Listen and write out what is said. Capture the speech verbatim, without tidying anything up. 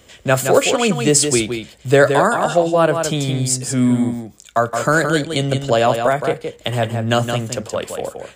Now, now fortunately, fortunately this, this week, week there, there aren't a whole lot of teams who are currently in the playoff bracket and have nothing to play for.